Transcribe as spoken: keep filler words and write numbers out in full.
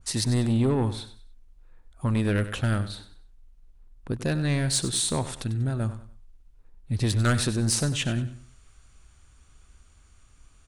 'Tis nearly yours, only there are clouds, but then they are so soft and mellow. It is nicer than sunshine.